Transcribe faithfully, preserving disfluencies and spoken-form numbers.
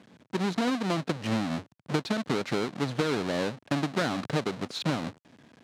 It was now the month of June. The temperature was very low, and the ground covered with snow.